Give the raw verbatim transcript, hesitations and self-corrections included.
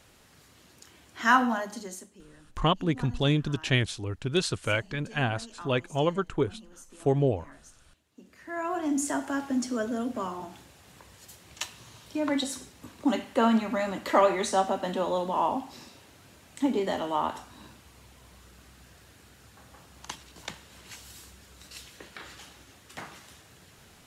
Howe wanted to disappear. Promptly complained to the Chancellor to this effect and asked, like Oliver Twist, for more. He curled himself up into a little ball. Do you ever just want to go in your room and curl yourself up into a little ball? I do that a lot.